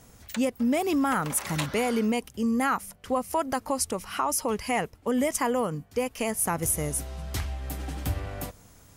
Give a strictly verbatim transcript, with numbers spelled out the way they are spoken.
Yet many moms can barely make enough to afford the cost of household help or let alone daycare services.